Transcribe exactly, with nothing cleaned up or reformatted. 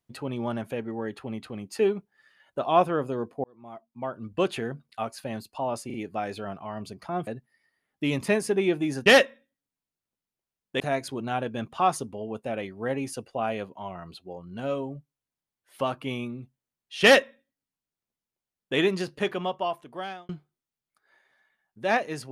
twenty-one and February twenty twenty-two. The author of the report, Martin Butcher, Oxfam's policy advisor on arms and conflict, the intensity of these attacks would not have been possible without a ready supply of arms. Well, no fucking shit. They didn't just pick them up off the ground. That is